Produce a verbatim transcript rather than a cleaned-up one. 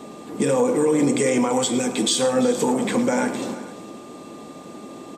You know, early in the game, I wasn't that concerned. I thought we'd come back.